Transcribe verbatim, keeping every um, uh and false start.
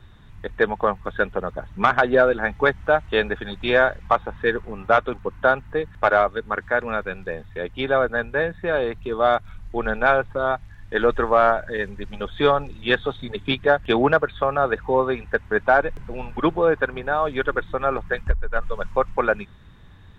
estemos con José Antonio Kast. Más allá de las encuestas, que en definitiva pasa a ser un dato importante para marcar una tendencia. Aquí la tendencia es que va uno en alza, el otro va en disminución, y eso significa que una persona dejó de interpretar un grupo determinado y otra persona lo está interpretando mejor por la